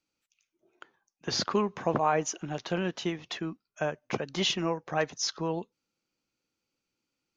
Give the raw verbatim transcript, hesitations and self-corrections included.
The school provides an alternative to a traditional private school.